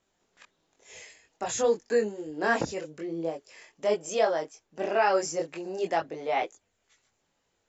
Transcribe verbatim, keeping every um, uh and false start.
пошел ты нахер блядь доделать браузер гнида блядь